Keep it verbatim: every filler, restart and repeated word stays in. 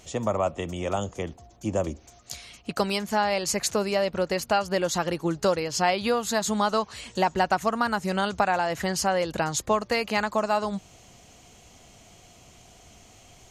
en Barbate, Miguel Ángel y David. Y comienza el sexto día de protestas de los agricultores. A ellos se ha sumado la Plataforma Nacional para la Defensa del Transporte, que han acordado un